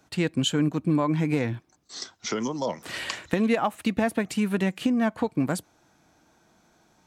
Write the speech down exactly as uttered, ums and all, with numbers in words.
Thierten. Schönen guten Morgen, Herr Gehl. Schönen guten Morgen. Wenn wir auf die Perspektive der Kinder gucken, was